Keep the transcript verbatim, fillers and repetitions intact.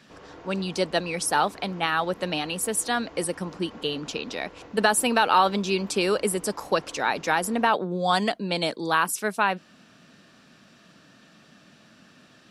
when you did them yourself, and now with the Mani system is a complete game changer. The best thing about Olive and June too is it's a quick dry. Dries in about one minute, lasts for five